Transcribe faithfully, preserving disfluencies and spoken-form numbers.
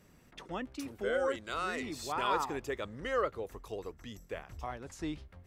twenty-four. Very nice. Wow. Now it's going to take a miracle for Cole to beat that. All right, let's see.